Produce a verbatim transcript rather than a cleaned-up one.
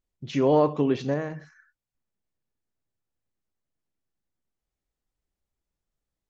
de óculos, né?